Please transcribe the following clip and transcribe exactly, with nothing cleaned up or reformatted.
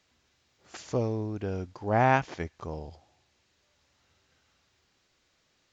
photographical